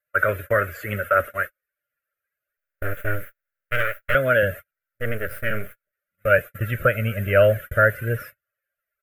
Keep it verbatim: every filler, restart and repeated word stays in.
Like I was a part of the scene at that point. Gotcha. Uh, I don't want to, I mean to assume, but did you play any N D L prior to this?